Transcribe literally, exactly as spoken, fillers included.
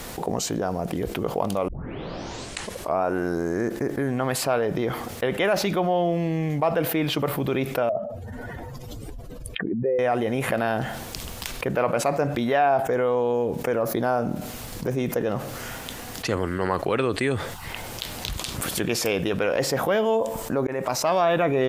¿Cómo se llama, tío? Estuve jugando al... al... No me sale, tío. El que era así como un Battlefield super futurista de alienígenas, que te lo pensaste en pillar, pero, pero al final decidiste que no. Tío, pues no me acuerdo, tío. Pues yo qué sé, tío, pero ese juego lo que le pasaba era que